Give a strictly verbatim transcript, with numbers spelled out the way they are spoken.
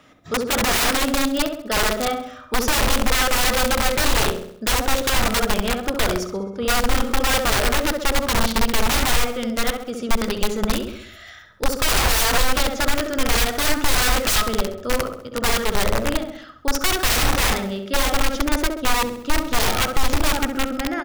उस पर बराबर नहीं देंगे, गलत है। उसे अधिक बराबर देंगे बेटा ये दस का स्क्वायर नंबर देंगे, अब तू कर इसको, तो ये बिल्कुल गलत होगा। बच्चों को पनिश नहीं करना, डायरेक्ट इनडायरेक्ट किसी भी तरीके से नहीं उसको देंगे। अच्छा बेटा तूने गलत काम किया है काफी ले, तो ये तो गलत हो जाएगा, ठीक है। उसका कारण जानेंगे कि आपके बच्चों ने ऐसा क्यों क्यों किया, और पीछे का कंप्यूटर में ना